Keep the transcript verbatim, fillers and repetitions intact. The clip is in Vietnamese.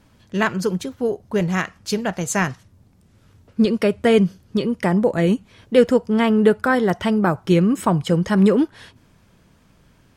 lạm dụng chức vụ, quyền hạn, chiếm đoạt tài sản. Những cái tên, những cán bộ ấy đều thuộc ngành được coi là thanh bảo kiếm phòng chống tham nhũng.